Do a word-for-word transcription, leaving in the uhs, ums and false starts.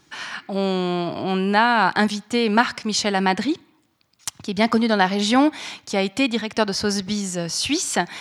On, on a invité Marc-Michel Amadry, qui est bien connu dans la région, qui a été directeur de Sotheby's Suisse